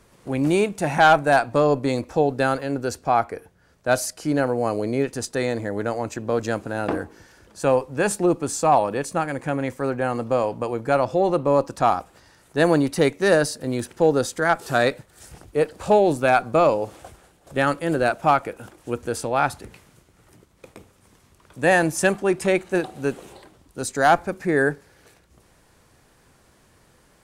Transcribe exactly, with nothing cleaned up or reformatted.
we need to have that bow being pulled down into this pocket. That's key number one. We need it to stay in here. We don't want your bow jumping out of there. So this loop is solid. It's not going to come any further down the bow, but we've got to hold the bow at the top. Then when you take this and you pull this strap tight, it pulls that bow down into that pocket with this elastic. Then simply take the, the, the strap up here,